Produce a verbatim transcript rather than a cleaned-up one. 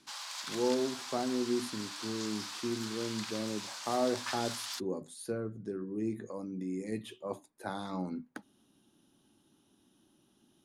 Wolf families including children donned hard hats to observe the rig on the edge of town.